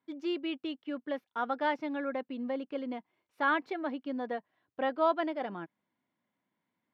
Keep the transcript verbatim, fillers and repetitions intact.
L G B T Q plus അവകാശങ്ങളുടെ പിൻവലിക്കലിന് സാക്ഷ്യം വഹിക്കുന്നത് പ്രകോപനകരമാണ്.